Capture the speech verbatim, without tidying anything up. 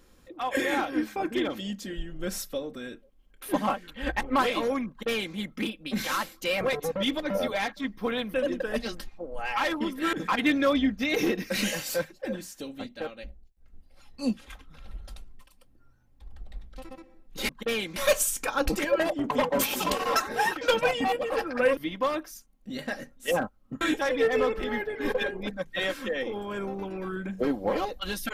Oh yeah, you fucking beat you. You misspelled it. Fuck! At my Wait. own game, he beat me. God damn it! Wait, V-Bucks, you actually put in? I just I was. I didn't know you did. And you still beat Downing. Game. Yes, God damn it! You beat me. No, but you didn't even write V-Bucks. Yes. Yeah. Type in M L K B A F K. Oh my lord. Wait, what? I'll just